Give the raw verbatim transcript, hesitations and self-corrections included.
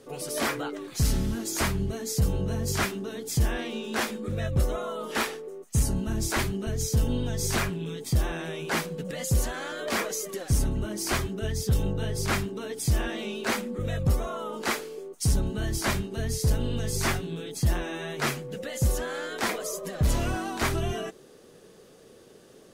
公司上班。Summer, summer, summer, summertime. Remember though. Summer, summer, summer, summertime. The best time was the summer, summer, summer, summertime. Remember though. Summer, summer, summer, summertime. The best time was the